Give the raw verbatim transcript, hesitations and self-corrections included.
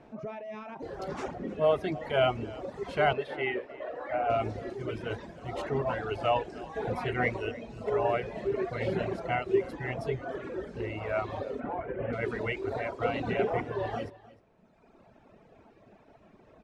Well, I think um, Sharon this year, um, it was an extraordinary result considering the, the drive that Queensland is currently experiencing. The um, you know, every week without rain, now people are losing